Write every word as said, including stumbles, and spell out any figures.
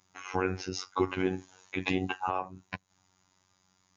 Francis Godwin gedient haben.